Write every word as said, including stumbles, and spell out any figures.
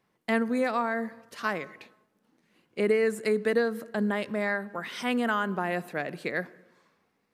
And we are tired. It is a bit of a nightmare. We're hanging on by a thread here.